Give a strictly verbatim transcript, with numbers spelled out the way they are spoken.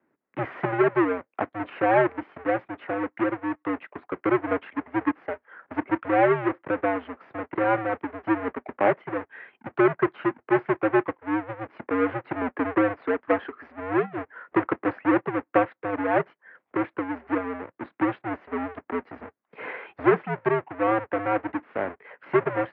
исследуя, отмечая для себя сначала первую точку, с которой вы начали двигаться, закрепляя ее в продажах, смотря на поведение покупателя, и только после того, как вы увидите положительную тенденцию от ваших изменений, только после этого повторять то, что вы сделали, успешные свои гипотезы. Если вдруг вам понадобится все домашние